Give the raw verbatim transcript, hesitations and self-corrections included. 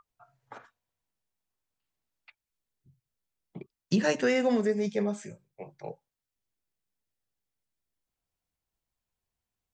意外と英語も全然いけますよ、本当。